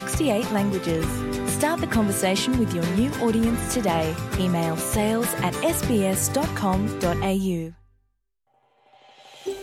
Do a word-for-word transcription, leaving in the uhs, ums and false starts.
sixty-eight languages. Start the conversation with your new audience today. Email sales at s b s dot com dot a u.